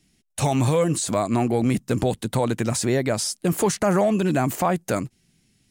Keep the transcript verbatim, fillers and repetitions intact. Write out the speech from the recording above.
Tom Hearns va, någon gång mitten på åttiotalet i Las Vegas. Den första ronden i den fighten.